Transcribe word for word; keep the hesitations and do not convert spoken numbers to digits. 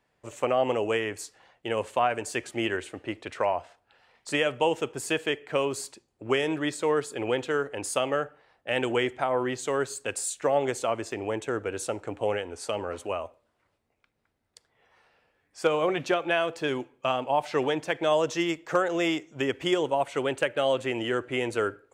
The phenomenal waves, you know, five and six meters from peak to trough. So you have both a Pacific Coast wind resource in winter and summer, and a wave power resource that's strongest obviously in winter, but is some component in the summer as well. So I want to jump now to um, offshore wind technology. Currently, the appeal of offshore wind technology, and the Europeans are